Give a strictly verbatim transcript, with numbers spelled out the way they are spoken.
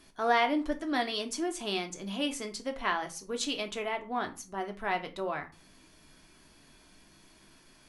Aladdin put the money into his hand and hastened to the palace, which he entered at once by the private door.